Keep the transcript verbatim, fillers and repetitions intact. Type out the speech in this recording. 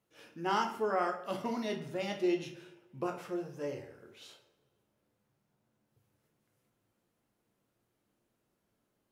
not for our own advantage, but for theirs.